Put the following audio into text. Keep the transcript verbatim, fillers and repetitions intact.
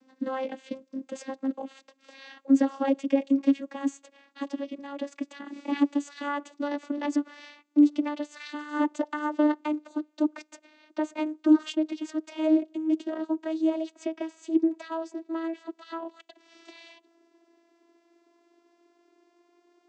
neu erfinden. Das hört man oft. Unser heutiger Interviewgast hat aber genau das getan. Er hat das Rad neu erfunden. Also nicht genau das Rad, aber ein Produkt, das ein durchschnittliches Hotel in Mitteleuropa jährlich ca. siebentausend Mal verbraucht.